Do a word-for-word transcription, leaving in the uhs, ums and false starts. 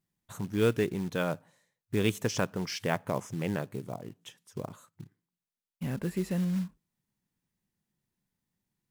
würde, in der Berichterstattung stärker auf Männergewalt zu achten. Ja, das ist ein